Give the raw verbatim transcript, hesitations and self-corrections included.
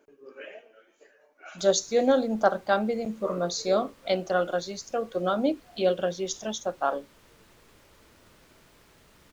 Gestiona l'intercanvi d'informació entre el registre autonòmic i el registre estatal.